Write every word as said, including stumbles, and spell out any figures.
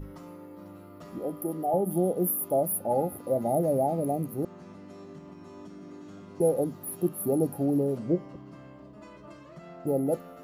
Und genau so ist das auch. Er war ja jahrelang so. Und spezielle Kohle wird der letzte